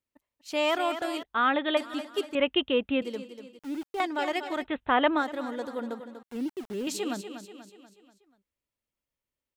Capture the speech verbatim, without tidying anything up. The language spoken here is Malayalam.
ഷെയർ ഓട്ടോയിൽ ആളുകളെ തിക്കി തിരക്കി കയറ്റിയതിലും ഇരിക്കാൻ വളരെ കുറച്ച് സ്ഥലം മാത്രമുള്ളതുകൊണ്ടും എനിക്ക് ദേഷ്യം വന്നു.